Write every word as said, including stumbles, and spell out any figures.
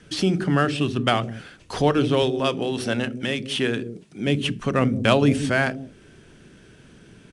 I've seen commercials about cortisol levels and it makes you makes you put on belly fat.